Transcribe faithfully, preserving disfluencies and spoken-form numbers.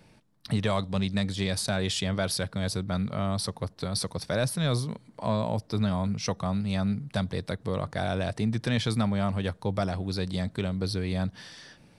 így Reactban, így Next.js-szel és ilyen Vercel környezetben uh, szokott, uh, szokott fejleszteni, az a, ott nagyon sokan ilyen templétekből akár el lehet indítani, és ez nem olyan, hogy akkor belehúz egy ilyen különböző ilyen